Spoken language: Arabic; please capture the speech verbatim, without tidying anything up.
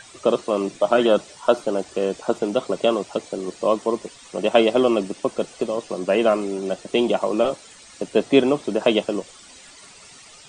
تفكر اصلا في حاجه تحسنك، تحسن دخلك يعني وتحسن مستواك برضه. ما دي حاجه حلوه انك بتفكر في كده اصلا، بعيد عن انك هتنجح او لا. التفكير نفسه دي حاجه حلوه.